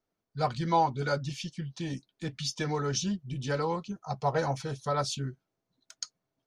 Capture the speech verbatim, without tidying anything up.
L'argument de la difficulté épistémologique du dialogue apparaît en fait fallacieux.